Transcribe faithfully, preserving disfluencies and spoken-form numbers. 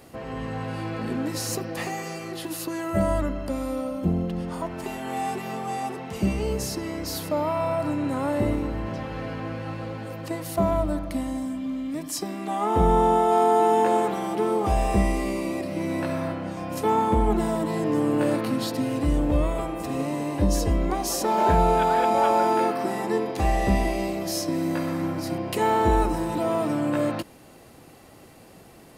And it's a page if we're on about. I'll be ready when the pieces fall tonight. If they fall again, it's an honor to wait here. Thrown out in the wreckage, didn't want this in my circling and paces. You gathered all the wreckage.